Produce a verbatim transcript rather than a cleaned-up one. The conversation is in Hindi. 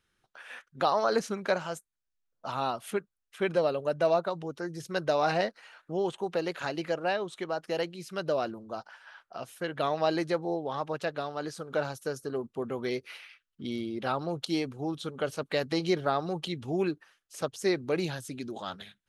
गांव वाले सुनकर हंस हाँ फिर फिर दवा लूंगा। दवा का बोतल जिसमें दवा है, वो उसको पहले खाली कर रहा है, उसके बाद कह रहा है कि इसमें दवा लूंगा। अ, फिर गांव वाले जब वो वहां पहुंचा, गांव वाले सुनकर हंसते हंसते लोटपोट हो गए कि रामू की ये भूल सुनकर सब कहते हैं कि रामू की भूल सबसे बड़ी हंसी की दुकान है।